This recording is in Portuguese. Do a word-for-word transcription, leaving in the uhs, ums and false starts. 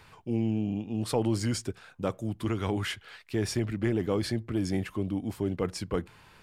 um, um saudosista da cultura gaúcha, que é sempre bem legal e sempre presente quando o Fone participa aqui.